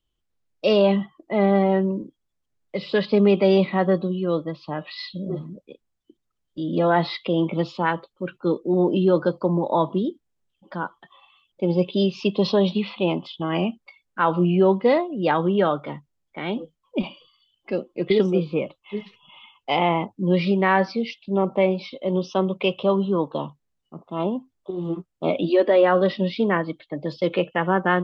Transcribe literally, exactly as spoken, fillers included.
É, hum, as pessoas têm uma ideia errada do yoga, sabes? Eh, E eu acho que é engraçado porque o yoga como hobby, cá, temos aqui situações diferentes, não é? Há o yoga e há o yoga, ok? Que eu, eu costumo Isso. dizer. Ah, nos ginásios tu não tens a noção do que é que é o yoga, ok? Uhum. Ah, e eu dei aulas no ginásio, portanto eu sei o que é que estava a dar